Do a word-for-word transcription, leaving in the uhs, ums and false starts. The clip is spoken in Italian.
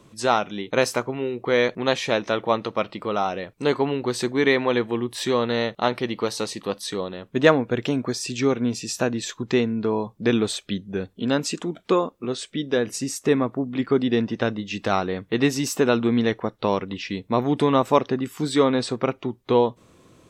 utilizzarli. Resta comunque una scelta alquanto particolare. Noi comunque seguiremo l'evoluzione anche di questa situazione. Vediamo perché in questi giorni si sta discutendo dello S P I D. Innanzitutto, lo S P I D è il sistema pubblico di identità digitale ed esiste dal duemilaquattordici, ma ha avuto una forte diffusione soprattutto